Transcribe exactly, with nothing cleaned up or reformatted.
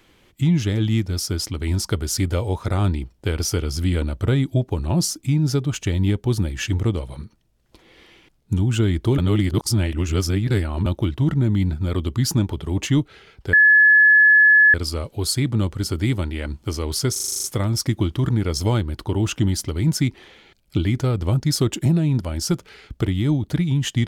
in želji, da se slovenska beseda ohrani ter se razvija naprej v ponos in zadoščenje poznejšim rodovom. Nužaj to noli doksnejluža zairajo na kulturnem in narodopisnem področju ter za osebno prizadevanje za vsestranski kulturni razvoj med koroškimi Slovenci leta dva tisoč enaindvajset prejel triinštirideset